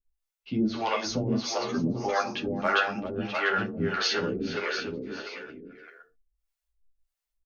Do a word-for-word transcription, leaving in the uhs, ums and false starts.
He is one of souls born to burn with fear and silly.